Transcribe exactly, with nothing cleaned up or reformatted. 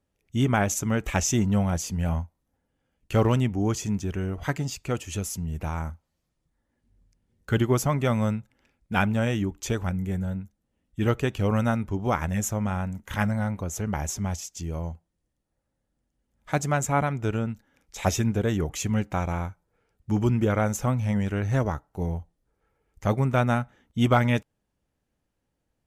이 말씀을 다시 인용하시며 결혼이 무엇인지를 확인시켜 주셨습니다. 그리고 성경은 남녀의 육체 관계는 이렇게 결혼한 부부 안에서만 가능한 것을 말씀하시지요. 하지만 사람들은 자신들의 욕심을 따라 무분별한 성행위를 해왔고 더군다나 이방의